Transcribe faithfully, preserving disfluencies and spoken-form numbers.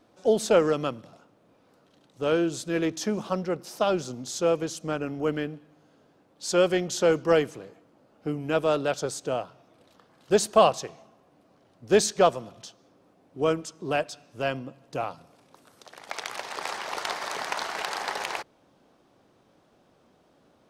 Also remember those nearly two hundred thousand servicemen and women serving so bravely who never let us down. This party, this government, won't let them down.